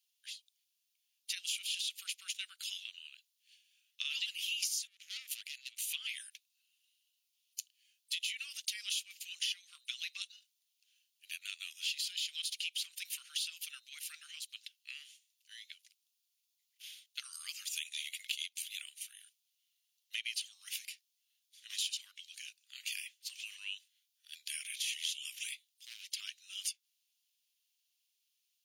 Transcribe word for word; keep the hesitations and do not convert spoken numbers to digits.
Taylor Swift's just the first person to ever call him on it. Uh, well, did, and he sued her for getting him fired. Did you know that Taylor Swift won't show her belly button? I did not know that. She says she wants to keep something for herself and her boyfriend or husband. Mm, there you go. There are other things that you can keep, you know, for your... Maybe it's horrific. Maybe it's just hard to look at. Okay, something wrong. I doubt it. She's lovely. Tight nut.